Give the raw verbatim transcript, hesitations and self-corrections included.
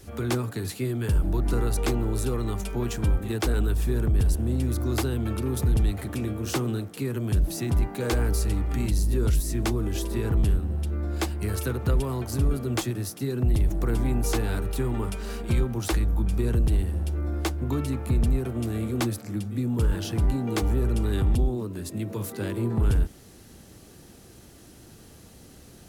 По легкой схеме, будто раскинул зерна в почву где-то на ферме. Смеюсь глазами грустными, как лягушонок Кермит. Все декорации пиздеж, всего лишь термин. Я стартовал к звездам через тернии в провинции Артема, Йобурской губернии. Годики нервные, юность любимая, шаги неверные, молодость неповторимая.